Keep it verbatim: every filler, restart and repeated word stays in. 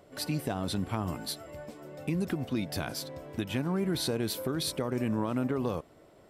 sixty thousand pounds. In the complete test, the generator set is first started and run under load.